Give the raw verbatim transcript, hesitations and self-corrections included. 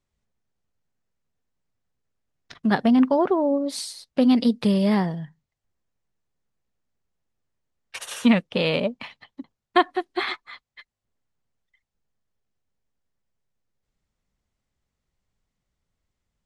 Nggak pengen kurus, pengen ideal. Oke.